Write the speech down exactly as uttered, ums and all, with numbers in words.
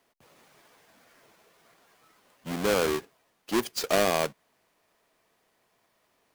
You know, gifts are